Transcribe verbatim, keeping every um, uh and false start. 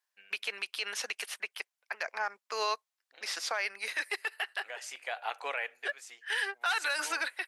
bikin-bikin sedikit-sedikit agak ngantuk, disesuaiin gitu. Enggak sih Kak, aku random sih. Ah, langsung